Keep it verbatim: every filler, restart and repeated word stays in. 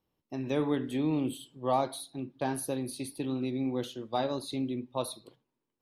And there were dunes, rocks, and plants that insisted on living where survival seemed impossible.